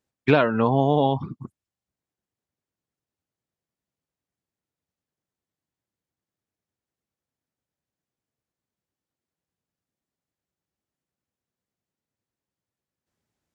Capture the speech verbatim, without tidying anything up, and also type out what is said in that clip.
Claro, no.